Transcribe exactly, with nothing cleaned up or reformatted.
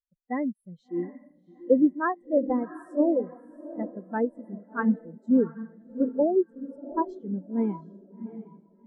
Then, says she, it was not to their bad souls that the vices and crimes were due, but only to this question of land.